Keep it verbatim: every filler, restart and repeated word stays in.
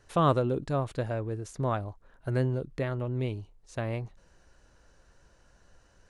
Father looked after her with a smile, and then looked down on me, saying,